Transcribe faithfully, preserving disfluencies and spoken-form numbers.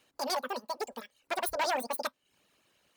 e merita come di tutta. Proprio questi boriosi, questi